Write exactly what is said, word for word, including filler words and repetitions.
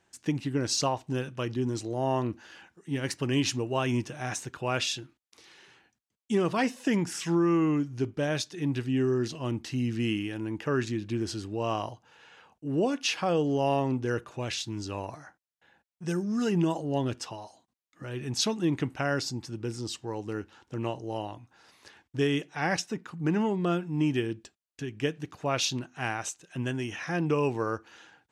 think you're going to soften it by doing this long, you know, explanation about why you need to ask the question. You know, if I think through the best interviewers on T V, and encourage you to do this as well, watch how long their questions are. They're really not long at all, right? And certainly in comparison to the business world, they're they're not long. They ask the minimum amount needed to get the question asked, and then they hand over